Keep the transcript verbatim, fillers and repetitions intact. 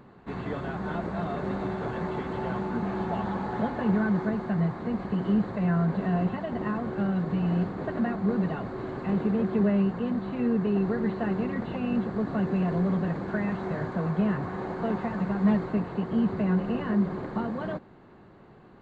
Looks like you're on the brakes on that sixty eastbound, uh, headed out of the, looks like about Rubidoux. As you make your way into the Riverside interchange, it looks like we had a little bit of a crash there. So again, slow traffic on that sixty eastbound, and uh, what a